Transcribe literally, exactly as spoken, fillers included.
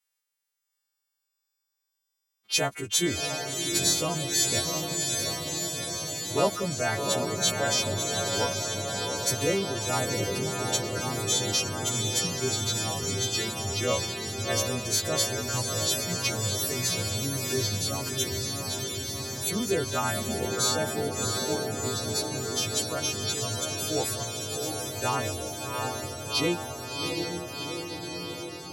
Chapter two. Some Step. Welcome back to Expressions at Work. Today we're diving deeper into a conversation between two business colleagues, Jake and Joe, as they discuss their company's future in the face of new business opportunities. Through their dialogue, several important business English expressions come to the forefront. Dialogue. Jake.